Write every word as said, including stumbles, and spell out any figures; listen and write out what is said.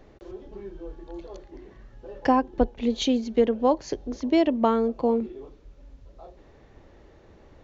как подключить sberbox к сбербанку